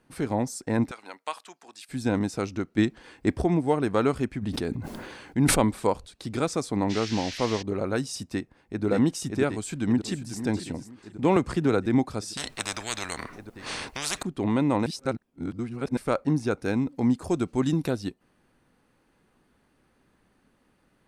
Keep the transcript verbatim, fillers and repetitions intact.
conférence et intervient partout pour diffuser un message de paix et promouvoir les valeurs républicaines. Une femme forte qui, grâce à son engagement en faveur de la laïcité et de la mixité, a reçu de multiples distinctions, dont le prix de la démocratie et des droits de l'homme. Nous écoutons maintenant l'instal de Vresnefa Imziaten au micro de Pauline Casier.